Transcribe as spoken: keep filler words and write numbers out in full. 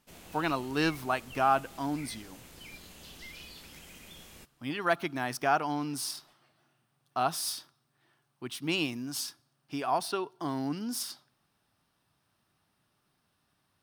if we're going to live like God owns you, we need to recognize God owns us, which means he also owns